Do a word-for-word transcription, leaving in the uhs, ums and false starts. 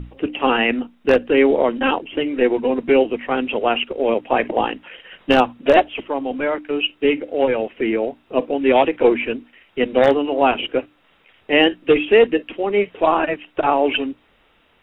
the time that they were announcing they were going to build the Trans-Alaska Oil Pipeline. Now, that's from America's big oil field up on the Arctic Ocean in northern Alaska. And they said that twenty-five thousand